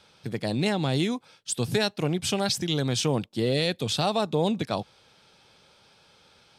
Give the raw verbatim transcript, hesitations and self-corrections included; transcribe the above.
τη δεκαεννέα Μαΐου στο Θέατρο Νύψωνα στη Λεμεσόν και το Σάββατο δεκαοκτώ